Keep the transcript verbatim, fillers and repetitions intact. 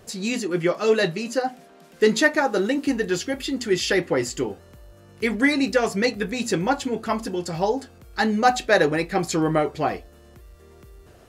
to use it with your OLED Vita, then check out the link in the description to his Shapeways store. It really does make the Vita much more comfortable to hold and much better when it comes to remote play.